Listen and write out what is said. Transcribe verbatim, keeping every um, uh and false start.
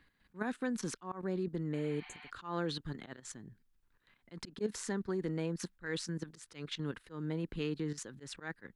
Reference has already been made to the collars upon Edison, and to give simply the names of persons of distinction would fill many pages of this record.